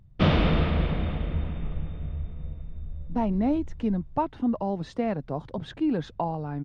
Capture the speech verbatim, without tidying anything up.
By Neet kin in part fan de Alvestêdetocht op skilers ôflein